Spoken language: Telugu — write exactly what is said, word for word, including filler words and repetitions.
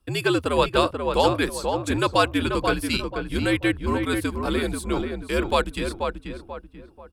ఎన్నికల తర్వాత కాంగ్రెస్ చిన్న పార్టీలతో కలిసి యునైటెడ్ ప్రోగ్రెసివ్ అలయన్స్ ను ఏర్పాటు చేసింది.